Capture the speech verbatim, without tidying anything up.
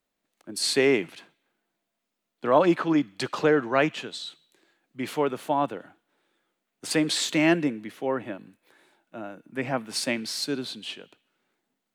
and saved. They're all equally declared righteous before the Father, the same standing before him. Uh, they have the same citizenship.